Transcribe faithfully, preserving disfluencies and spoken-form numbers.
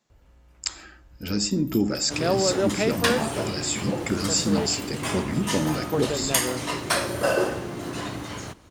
Jacinto Vasquez confirme par la suite que l'incident s'était produit pendant la course.